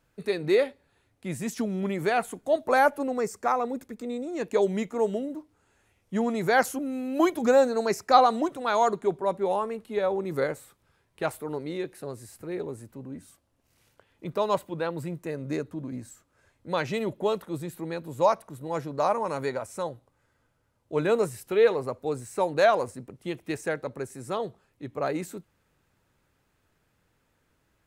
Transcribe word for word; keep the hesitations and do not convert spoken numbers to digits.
Entender que existe um universo completo numa escala muito pequenininha, que é o micromundo, e um universo muito grande, numa escala muito maior do que o próprio homem, que é o universo, que é a astronomia, que são as estrelas e tudo isso. Então nós pudemos entender tudo isso. Imagine o quanto que os instrumentos ópticos não ajudaram a navegação. Olhando as estrelas, a posição delas, tinha que ter certa precisão, e para isso